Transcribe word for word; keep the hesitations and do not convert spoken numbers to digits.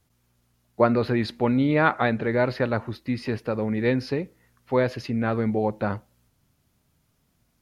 Cuando se disponía a entregarse a la justicia estadounidense, fue asesinado en Bogotá.